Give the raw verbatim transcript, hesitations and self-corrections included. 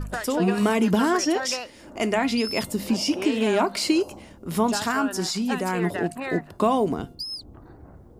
Toch? Maar die basis, en daar zie je ook echt de fysieke reactie van schaamte, zie je daar nog op, op komen.